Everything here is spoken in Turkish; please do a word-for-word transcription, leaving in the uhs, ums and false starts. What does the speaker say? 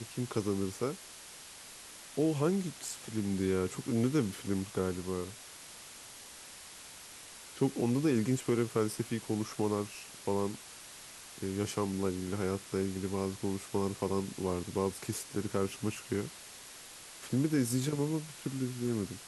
Kim kazanırsa. O hangi filmdi ya? Çok ünlü de bir film galiba. Çok onda da ilginç böyle felsefi konuşmalar falan, e, yaşamla ilgili, hayatla ilgili bazı konuşmalar falan vardı. Bazı kesitleri karşıma çıkıyor. Filmi de izleyeceğim ama bir türlü izleyemedim.